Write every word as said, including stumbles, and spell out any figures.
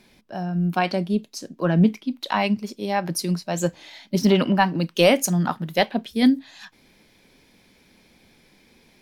ähm, weitergibt oder mitgibt eigentlich eher, beziehungsweise nicht nur den Umgang mit Geld, sondern auch mit Wertpapieren.